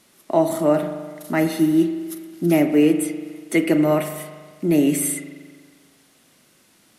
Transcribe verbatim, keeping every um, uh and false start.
Ochr, mae hi, newid, dy gymorth, nes.